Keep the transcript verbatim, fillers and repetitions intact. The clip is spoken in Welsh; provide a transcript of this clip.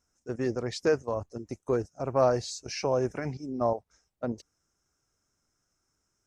y fydd yr Eisteddfod yn digwydd ar faes y Sioe Frenhinol yn